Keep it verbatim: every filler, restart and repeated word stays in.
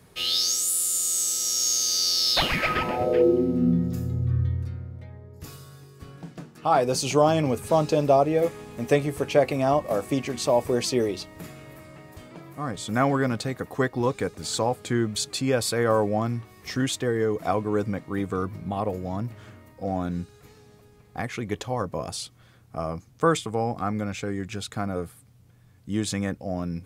Hi, this is Ryan with Front End Audio, and thank you for checking out our featured software series. Alright, so now we're going to take a quick look at the Softubes T S A R one True Stereo Algorithmic Reverb Model one on actually Guitar Bus. Uh, first of all, I'm going to show you just kind of using it on